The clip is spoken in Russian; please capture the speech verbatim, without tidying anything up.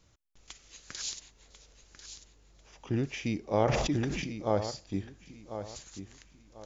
включи артик и асти